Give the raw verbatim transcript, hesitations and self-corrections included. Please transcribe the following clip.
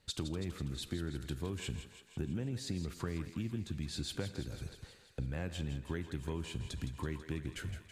away from the spirit of devotion that many seem afraid even to be suspected of it, imagining great devotion to be great bigotry.